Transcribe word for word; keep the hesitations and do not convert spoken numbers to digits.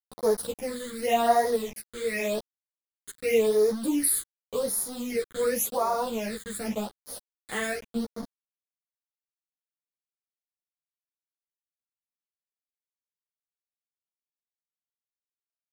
quoi, très convivial, et très, très douce aussi pour le soir, euh, c'est sympa. Euh,